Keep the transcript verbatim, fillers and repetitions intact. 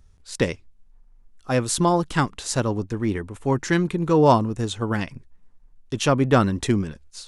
Stay. I have a small account to settle with the reader before Trim can go on with his harangue. It shall be done in two minutes.